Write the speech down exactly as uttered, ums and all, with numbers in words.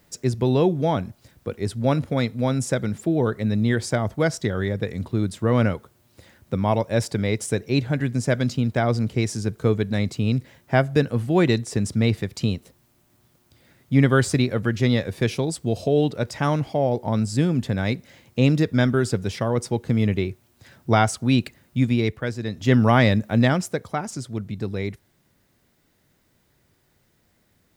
is below one, but is one point one seven four in the near southwest area that includes Roanoke. The model estimates that eight hundred seventeen thousand cases of covid nineteen have been avoided since May fifteenth. University of Virginia officials will hold a town hall on Zoom tonight aimed at members of the Charlottesville community. Last week, U V A President Jim Ryan announced that classes would be delayed